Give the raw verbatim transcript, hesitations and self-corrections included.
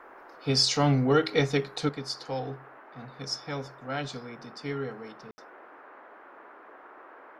His strong work ethic took its toll, and his health gradually deteriorated.